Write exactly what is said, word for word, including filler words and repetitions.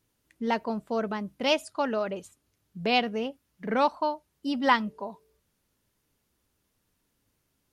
La conforman tres colores: verde, rojo y blanco.